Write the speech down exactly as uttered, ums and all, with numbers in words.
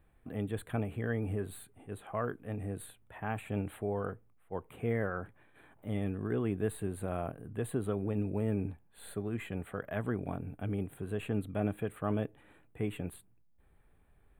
and just kind of hearing his his heart and his passion for for care. And really, this is a, this is a win-win solution for everyone. I mean, physicians benefit from it, patients